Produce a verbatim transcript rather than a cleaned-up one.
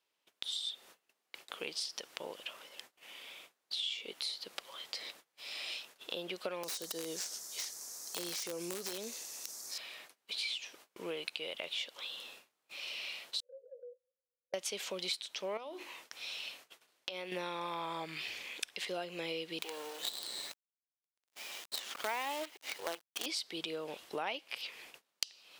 Oops. Decrease the bullet over there. Shoot the bullet. And you can also do it if, if you're moving, which is really good actually. So that's it for this tutorial. And um, if you like my videos, subscribe. If you like this video, like.